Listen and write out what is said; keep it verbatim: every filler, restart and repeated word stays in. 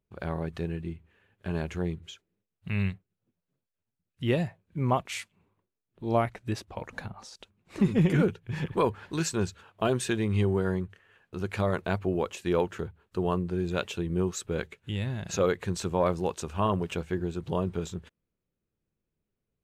our identity and our dreams. Mm. Yeah, much like this podcast. Good. Well, listeners, I'm sitting here wearing the current Apple Watch, the Ultra, the one that is actually mil-spec. Yeah. So it can survive lots of harm, which I figure as a blind person